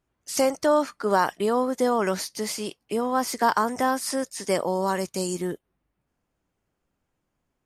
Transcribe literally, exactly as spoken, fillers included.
戦闘服は両腕を露出し、両足がアンダースーツで覆われている。